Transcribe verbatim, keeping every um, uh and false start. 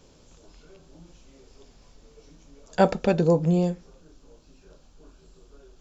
а поподробнее